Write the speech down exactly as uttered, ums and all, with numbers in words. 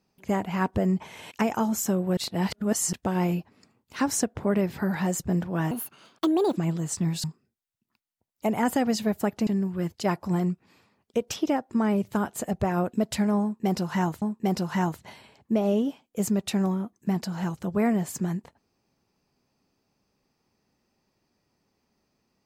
that happen. I also was touched by how supportive her husband was, and many of my listeners. And as I was reflecting with Jacqueline, it teed up my thoughts about maternal mental health. Mental health. May is Maternal Mental Health Awareness Month.